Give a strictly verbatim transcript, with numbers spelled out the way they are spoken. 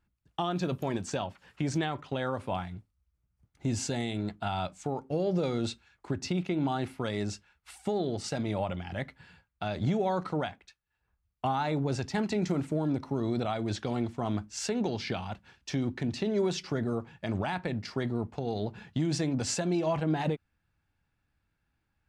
On to the point itself. He's now clarifying. He's saying, uh, for all those critiquing my phrase, full semi-automatic, uh, you are correct. I was attempting to inform the crew that I was going from single shot to continuous trigger and rapid trigger pull using the semi-automatic